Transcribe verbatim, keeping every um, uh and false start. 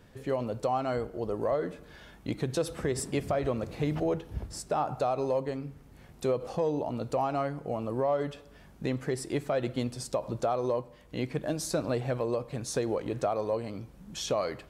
If you're on the dyno or the road, you could just press F eight on the keyboard, start data logging, do a pull on the dyno or on the road, then press F eight again to stop the data log, and you could instantly have a look and see what your data logging showed.